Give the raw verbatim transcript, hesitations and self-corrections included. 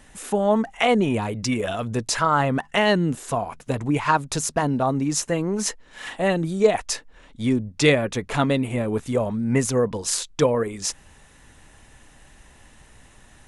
form any idea of the time and thought that we have to spend on these things, and yet you dare to come in here with your miserable stories.